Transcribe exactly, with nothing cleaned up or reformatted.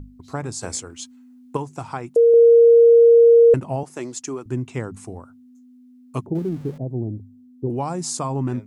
predecessors, both the height and all things to have been cared for. According to Evelyn, the wise Solomon